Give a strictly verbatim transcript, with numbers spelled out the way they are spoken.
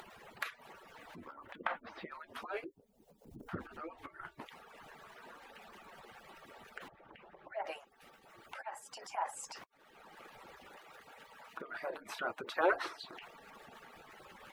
Mount it on the ceiling plate. Turn it over. Ready. Press to test. Go ahead and start the test.